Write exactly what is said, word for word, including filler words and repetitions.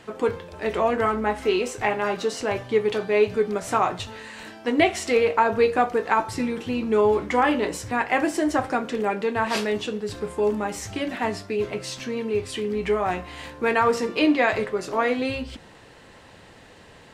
I put it all around my face and I just like give it a very good massage. The next day I wake up with absolutely no dryness. Now ever since I've come to London, I have mentioned this before, my skin has been extremely extremely dry. When I was in India it was oily.